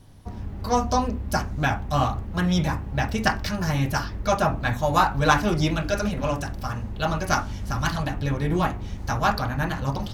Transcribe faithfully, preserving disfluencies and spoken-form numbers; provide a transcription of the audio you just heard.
ก็ต้องจัดแบบเออมันมีแบบแบบที่จัดข้างในจ้ะก็จะหมายความว่าเวลาที่เรายิ้มมันก็จะไม่เห็นว่าเราจัดฟันแล้วมันก็จะสามารถทำแบบเร็วได้ด้วยแต่ว่าก่อนหน้านั้นอ่ะเราต้อง